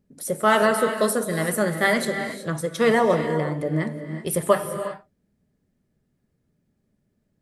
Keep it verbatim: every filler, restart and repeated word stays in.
Se fue a agarrar sus cosas en la mesa donde estaban ellos, nos echó el agua, ¿la entendés? Y se fue.